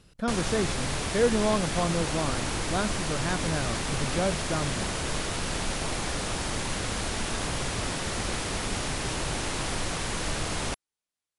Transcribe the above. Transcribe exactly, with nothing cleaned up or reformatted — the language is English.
Conversation, carried along upon those lines, lasted for half an hour, with the judge dominating.